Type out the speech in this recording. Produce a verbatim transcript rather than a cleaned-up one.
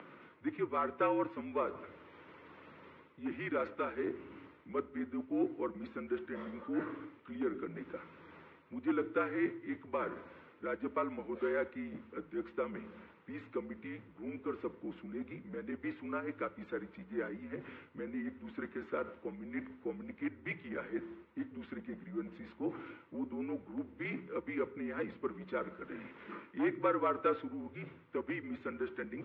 देखिए, वार्ता और संवाद यही रास्ता है मतभेदों को और मिसअंडरस्टैंडिंग को क्लियर करने का। मुझे लगता है एक बार राज्यपाल महोदया की अध्यक्षता में पीस कमेटी घूमकर सबको सुनेगी। मैंने भी सुना है, काफी सारी चीजें आई हैं। मैंने एक दूसरे के साथ कम्युनिकेट भी किया है, एक दूसरे के ग्रीवेंसेस को। वो दोनों ग्रुप भी अभी अपने यहाँ इस पर विचार कर रहे हैं। एक बार वार्ता शुरू होगी तभी मिसअंडरस्टैंडिंग